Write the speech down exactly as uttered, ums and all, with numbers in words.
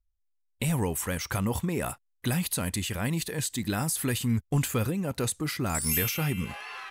Aerofresh kann noch mehr. Gleichzeitig reinigt es die Glasflächen und verringert das Beschlagen der Scheiben.